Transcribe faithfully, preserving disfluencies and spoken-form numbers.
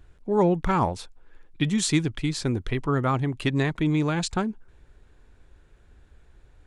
We're old pals. Did you see the piece in the paper about him kidnapping me last time?